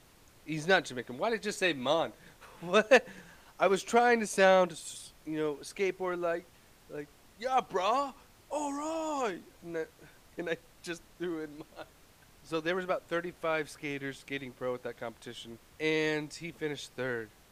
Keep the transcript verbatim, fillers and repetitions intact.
He's not Jamaican. Why did I just say Mon? What? I was trying to sound, you know, skateboard like, like, yeah, brah, all right. And I, and I just threw in Mon. So there was about thirty-five skaters skating pro at that competition, and he finished third.